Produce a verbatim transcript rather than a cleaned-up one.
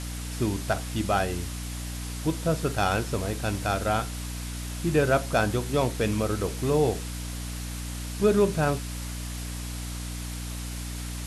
สูตพิใบพุทธสถานสมัยคันธาระที่ได้รับการยกย่องเป็นมรดกโลกเพื่อร่วมทาง